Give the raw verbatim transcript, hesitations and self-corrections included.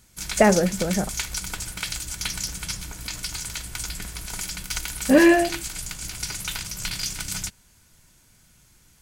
价格是多少？